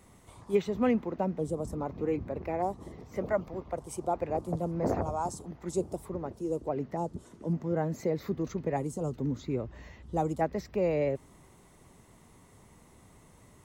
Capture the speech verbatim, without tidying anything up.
I això és molt important pels joves de Martorell, perquè ara sempre han pogut participar, però ara tindran més a l'abast un projecte formatiu de qualitat on podran ser els futurs operaris de l'automoció. La veritat és que